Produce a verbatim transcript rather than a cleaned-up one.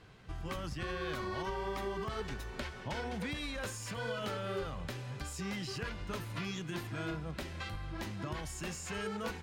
Croisière en vogue, on vit à cent à l'heure. Si j'aime t'offrir des fleurs, danser c'est notre